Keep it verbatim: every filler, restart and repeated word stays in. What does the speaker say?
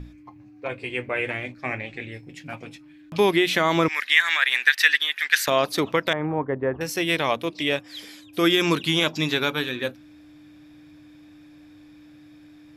ताकि ये बाहर आए खाने के लिए कुछ ना कुछ। अब हो गई शाम और मुर्गियां हमारी अंदर चली गई क्योंकि सात से ऊपर टाइम हो गया। जैसे जैसे ये रात होती है तो ये मुर्गियां अपनी जगह पे चल जाती।